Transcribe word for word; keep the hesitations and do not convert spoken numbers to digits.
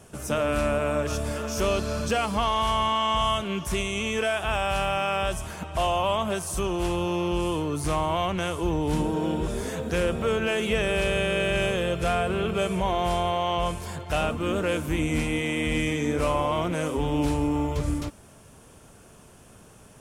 شد جهان تیره از آه سوزان او، قبله قلب ما قبر ویران او.